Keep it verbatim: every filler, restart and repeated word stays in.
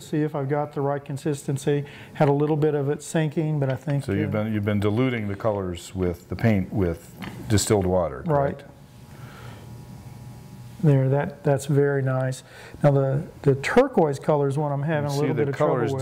See if I've got the right consistency. Had a little bit of it sinking, but I think so. You've uh, been you've been diluting the colors with the paint with distilled water, correct? Right. There, that that's very nice. Now the the turquoise color is one I'm having a little bit of trouble with.